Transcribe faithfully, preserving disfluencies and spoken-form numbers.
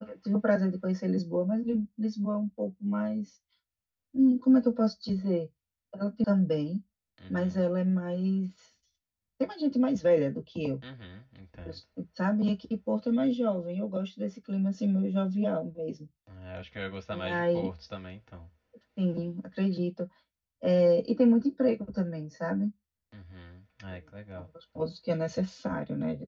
Eu tive o prazer de conhecer Lisboa, mas Li- Lisboa é um pouco mais. hum, Como é que eu posso dizer? Ela tem também, mas Uhum, ela é mais. Tem mais gente mais velha do que eu, uhum, eu- entendo. sabe? E aqui Porto é mais jovem. Eu gosto desse clima assim, meio jovial mesmo. É, acho que eu ia gostar E mais de aí, Porto também, então. sim, acredito. É, e tem muito emprego também, sabe? Uhum. Ai, que legal. Os postos que é necessário, né?